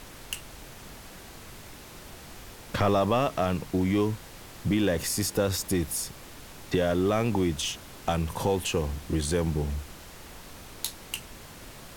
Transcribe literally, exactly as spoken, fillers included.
Calabar and Uyo be like sister states. Their language and culture resemble.